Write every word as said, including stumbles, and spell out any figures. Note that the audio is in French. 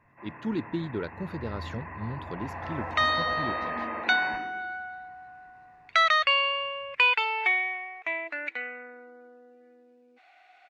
Et tous les pays de la Confédération montrent l'esprit le plus patriotique.